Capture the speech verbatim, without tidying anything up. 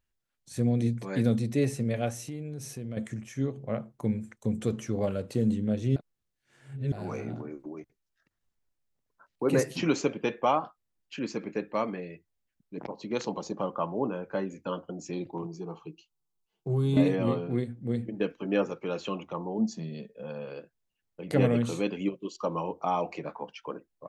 C'est mon i- Ouais. identité, c'est mes racines, c'est ma culture. Voilà, comme, comme toi, tu auras la tienne, j'imagine. Oui, Euh, oui, oui. Oui, qu'est-ce mais tu qui... le sais peut-être pas, tu le sais peut-être pas, mais les Portugais sont passés par le Cameroun hein, quand ils étaient en train d'essayer de coloniser l'Afrique. Oui, D'ailleurs, oui, euh, oui, oui. une des premières appellations du Cameroun, c'est euh, rivière des Cameroun. crevettes, Rio dos Camarões. Ah, ok, d'accord, tu connais.